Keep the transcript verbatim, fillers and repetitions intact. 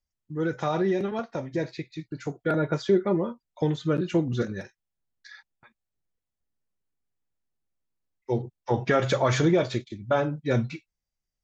Böyle tarihi yanı var tabii, gerçekçilikle çok bir alakası yok ama konusu bence çok güzel yani. Çok çok gerçe aşırı gerçekçi. Ben yani